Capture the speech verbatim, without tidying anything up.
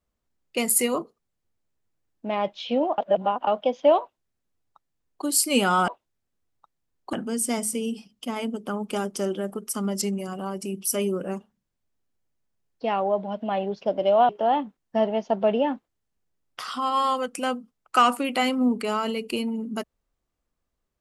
कैसे हो? मैं अच्छी हूँ। अब आप कैसे हो? कुछ नहीं यार। और बस ऐसे ही। क्या ही बताऊं क्या चल रहा है, कुछ समझ ही नहीं आ रहा, अजीब सा ही हो रहा है। क्या हुआ? बहुत मायूस लग रहे हो आप तो। है घर में सब बढ़िया? हाँ मतलब काफी टाइम हो गया, लेकिन